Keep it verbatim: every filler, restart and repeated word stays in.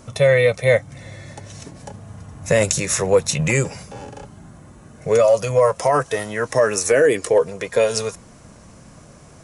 I'll tear you up here. Thank you for what you do. We all do our part, and your part is very important, because with